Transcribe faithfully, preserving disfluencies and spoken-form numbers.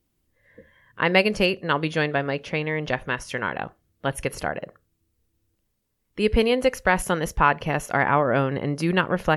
I'm Megan Tate, and I'll be joined by Mike Trainer and Jeff Mastronardo. Let's get started. The opinions expressed on this podcast are our own and do not reflect